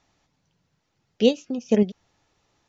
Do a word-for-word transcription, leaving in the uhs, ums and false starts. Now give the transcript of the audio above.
песни сергея